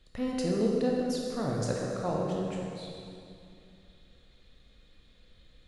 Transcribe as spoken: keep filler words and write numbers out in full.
Panty looked up in surprise at her college entrance.